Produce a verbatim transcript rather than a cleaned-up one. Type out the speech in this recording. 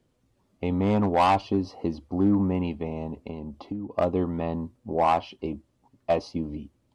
A man washes his blue minivan and two other men wash a S U V.